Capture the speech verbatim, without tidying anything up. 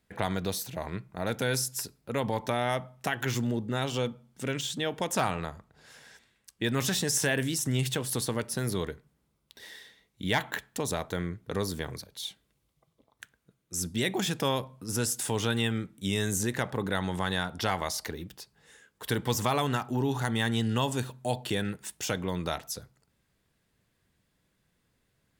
reklamy do stron, ale to jest robota tak żmudna, że wręcz nieopłacalna. Jednocześnie serwis nie chciał stosować cenzury. Jak to zatem rozwiązać? Zbiegło się to ze stworzeniem języka programowania JavaScript, który pozwalał na uruchamianie nowych okien w przeglądarce.